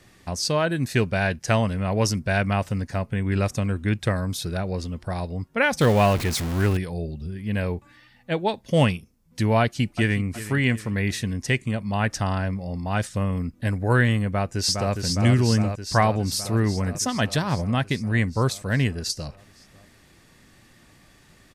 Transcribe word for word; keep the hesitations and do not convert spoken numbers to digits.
So I didn't feel bad telling him. I wasn't bad-mouthing the company. We left under good terms, so that wasn't a problem. But after a while, it gets really old. You know, at what point do I keep giving, I keep giving free information and taking up my time on my phone and worrying about this about stuff this and stuff, noodling stuff, problems stuff, through stuff, when it's not my job? I'm not getting reimbursed for any of this stuff.